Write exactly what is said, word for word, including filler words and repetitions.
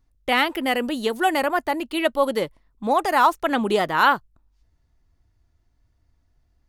Tank நிரம்பி எவ்ளோ நேரமா தண்ணி கீழ போகுது, மோட்டார ஆஃப் பண்ண முடியாதா?